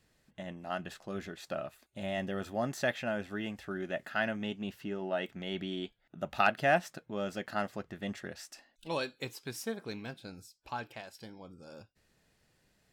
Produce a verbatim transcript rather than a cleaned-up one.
and non-disclosure stuff. And there was one section I was reading through that kind of made me feel like maybe the podcast was a conflict of interest. Well, it, it specifically mentions podcasting with the...